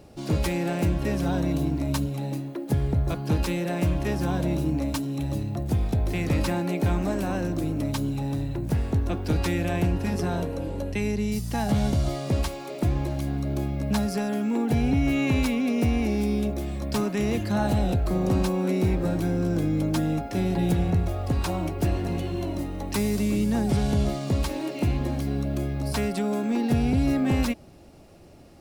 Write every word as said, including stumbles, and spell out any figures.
तो तेरा इंतजार ही नहीं है, अब तो तेरा इंतजार ही नहीं है, तेरे जाने का मलाल भी नहीं है, अब तो तेरा इंतजार। तेरी तरफ नजर मुड़ी तो देखा है कोई बगल में तेरे, हाँ तेरे, तेरी नजर से जो मिली